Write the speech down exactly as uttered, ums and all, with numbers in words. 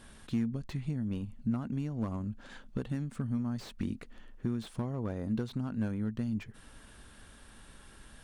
you but to hear me, not me alone, but him for whom I speak, who is far away and does not know your danger.